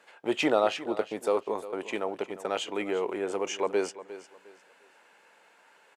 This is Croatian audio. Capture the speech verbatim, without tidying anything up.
Većina naših utakmica, odnosno većina utakmica naše lige je završila bez